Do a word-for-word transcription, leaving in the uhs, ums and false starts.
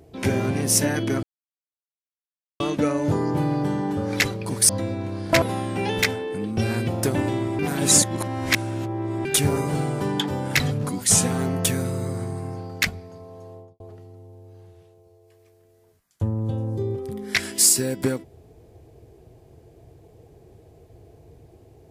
변인 새벽 꼭 난 떠날 수 꼭 삼켜 새벽